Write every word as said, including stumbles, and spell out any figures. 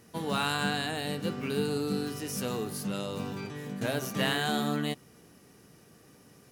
Why the blues is so slow, 'cause down in